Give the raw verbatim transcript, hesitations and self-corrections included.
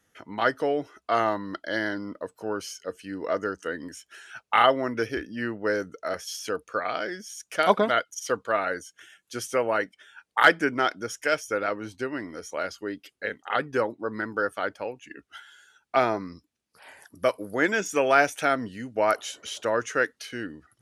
Michael, um, and of course, a few other things. I wanted to hit you with a surprise cut, Okay. not surprise, just to like, I did not discuss that I was doing this last week, and I don't remember if I told you. Um, but when is the last time you watched Star Trek two?